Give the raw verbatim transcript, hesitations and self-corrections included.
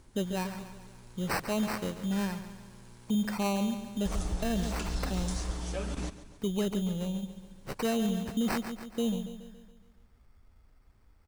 without responsiveness in calm misunderstanding. The wedding ring, strange mystic thing.